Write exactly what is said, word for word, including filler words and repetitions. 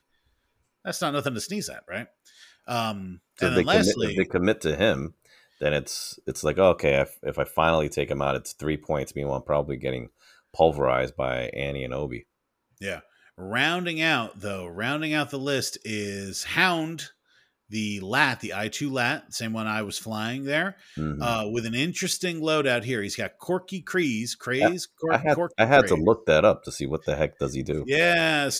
That's not nothing to sneeze at, right? Um, so and then they lastly, commit, if they commit to him, then it's it's like, okay, if, if I finally take him out, it's three points. Meanwhile, I'm probably getting pulverized by Annie and Obi. Yeah. Rounding out, though, rounding out the list is Hound, the Lat, the I two Lat, same one I was flying there, mm-hmm. uh, with an interesting loadout here. He's got Corky Kreese, Craze, Cor- I had, Corky I had to look that up to see what the heck does he do. Yeah,